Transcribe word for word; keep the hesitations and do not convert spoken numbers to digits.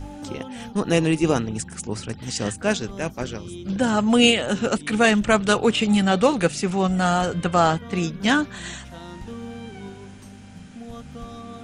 Ну, наверное, Лидия Ивановна несколько слов сначала скажет, да, пожалуйста. Да, мы открываем, правда, очень ненадолго, всего на два-три дня.